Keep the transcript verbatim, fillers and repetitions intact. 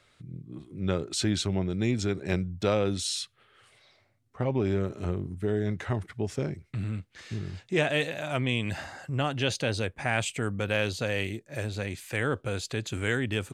no, sees someone that needs it and does probably a, a very uncomfortable thing. Mm-hmm. You know? Yeah, I mean, not just as a pastor, but as a as a therapist, it's very difficult